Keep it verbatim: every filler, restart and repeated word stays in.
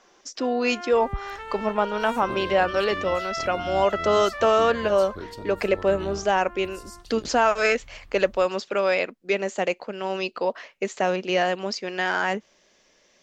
tú y yo conformando una familia, dándole todo nuestro amor, todo, todo lo, lo que le podemos dar, bien, tú sabes que le podemos proveer bienestar económico, estabilidad emocional,